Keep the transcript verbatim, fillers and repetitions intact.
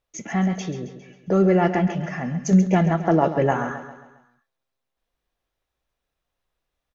สิบห้า นาที โดยเวลาการแข่งขันจะมีการนับตลอดเวลา